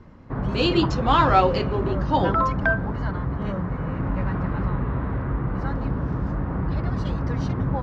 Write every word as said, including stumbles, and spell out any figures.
Maybe tomorrow it will be cold. 모르잖아. 내가 이제 가서 기사님 혜령 씨 이틀 쉬는 거